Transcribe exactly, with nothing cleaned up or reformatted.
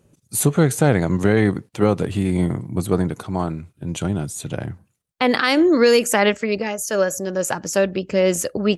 Super exciting. I'm very thrilled that he was willing to come on and join us today. And I'm really excited for you guys to listen to this episode because we